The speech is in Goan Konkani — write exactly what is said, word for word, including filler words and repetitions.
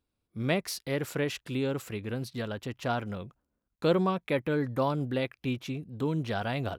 मॅक्स ऍरफ्रॅश क्लिअर फ्रेग्रन्स जॅलाचे चार नग, कर्मा केटल डॉन ब्लॅक टीचीं दोन जारांय घाल.